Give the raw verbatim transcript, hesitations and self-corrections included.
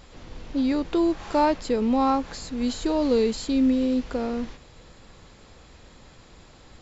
ютуб катя макс веселая семейка